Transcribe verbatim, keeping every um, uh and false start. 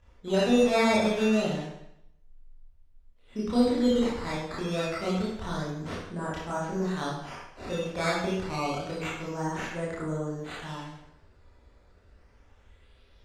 Everywhere, everywhere. He pointed with his pipe to the uncredited pines not far from the house, so standing tall against the last red glow in the sky.